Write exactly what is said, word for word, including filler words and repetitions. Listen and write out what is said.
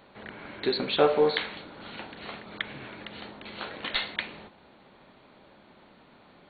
Do some shuffles.